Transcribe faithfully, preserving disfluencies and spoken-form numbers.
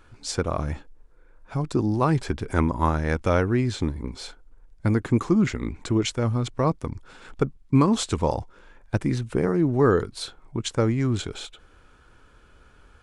said I. "How delighted am I at thy reasonings, and the conclusion to which thou hast brought them, but most of all at these very words which thou usest."